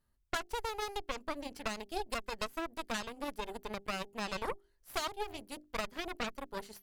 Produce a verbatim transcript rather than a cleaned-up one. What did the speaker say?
పచ్చదనాన్ని పెంపొందించడానికి గత దశాబ్ద కాలంగా జరుగుతున్న ప్రయత్నాలలో సౌర విద్యుత్ ప్రధాన పాత్ర పోషిస్తుంది.